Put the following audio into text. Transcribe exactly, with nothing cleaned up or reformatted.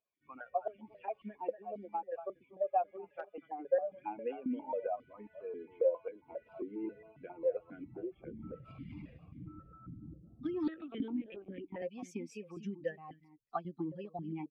کنند. حکم عظیم مقدسات شما در حال خطه کردن همه ما آدم‌هایی که داخل هسته‌ای در واقع سنسورش هستیم. آیا همین جناح انحصاری طلبی سیاسی وجود دارد؟ آیا گروه‌های قومیتی